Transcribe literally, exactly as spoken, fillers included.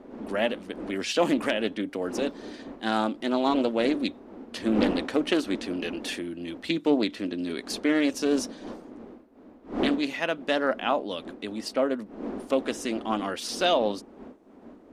grat- we were showing gratitude towards it. Um, and along the way, we tuned into coaches, we tuned into new people, we tuned into new experiences, and we had a better outlook. And we started focusing on ourselves